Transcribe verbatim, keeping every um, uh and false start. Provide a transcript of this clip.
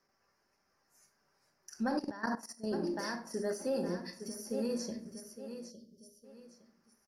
Money back to the same destination.